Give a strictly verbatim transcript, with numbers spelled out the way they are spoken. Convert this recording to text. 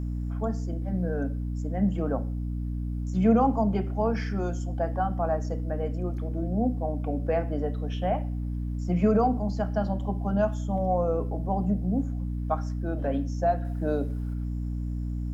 parfois c'est même, euh, c'est même violent. C'est violent quand des proches euh, sont atteints par la, cette maladie autour de nous, quand on perd des êtres chers. C'est violent quand certains entrepreneurs sont euh, au bord du gouffre parce que bah, ils savent que